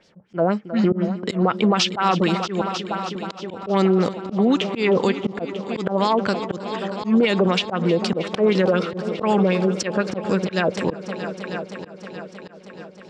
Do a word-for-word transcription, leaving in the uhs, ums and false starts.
и масштабы, и всего. Он Гуччи очень подавал как вот мега масштабное кино в трейлерах, в промо и везде, как такой взгляд.